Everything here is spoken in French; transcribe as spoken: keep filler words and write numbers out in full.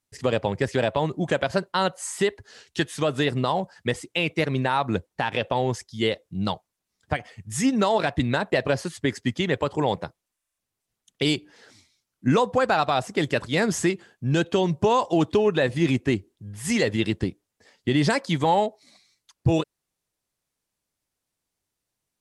qu'il va répondre? Qu'est-ce qu'il va répondre? Ou que la personne anticipe que tu vas dire non, mais c'est interminable ta réponse qui est non. Fait que, dis non rapidement, puis après ça, tu peux expliquer, mais pas trop longtemps. Et l'autre point par rapport à ça, qui est le quatrième, c'est ne tourne pas autour de la vérité. Dis la vérité. Il y a des gens qui vont, pour